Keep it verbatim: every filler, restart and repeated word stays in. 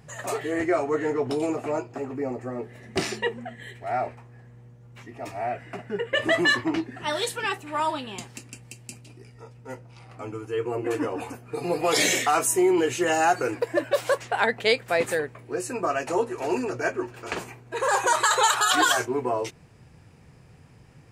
Oh, here you go. We're going to go blue on the front, pink will be on the trunk. Wow. She come hard. At least we're not throwing it. Under the table, I'm going to go. I've seen this shit happen. Our cake bites are... Listen, bud, I told you, only in the bedroom. She's my blue balls.